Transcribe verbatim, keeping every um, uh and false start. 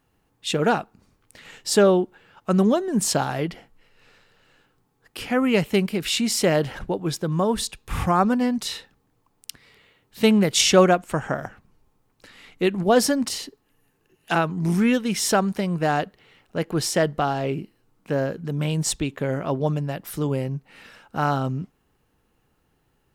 showed up. So on the women's side, Kerry, I think if she said what was the most prominent thing that showed up for her, it wasn't um, really something that, like was said by the the main speaker, a woman that flew in. Um,